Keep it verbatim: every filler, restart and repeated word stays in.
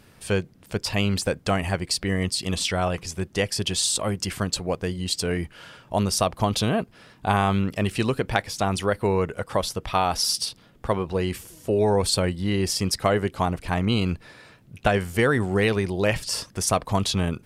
for for teams that don't have experience in Australia, because the decks are just so different to what they're used to on the subcontinent. Um, and if you look at Pakistan's record across the past probably four or so years since COVID kind of came in, they've very rarely left the subcontinent